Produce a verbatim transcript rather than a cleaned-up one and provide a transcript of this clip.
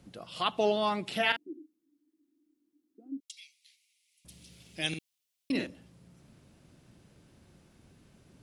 to Hopalong Cat and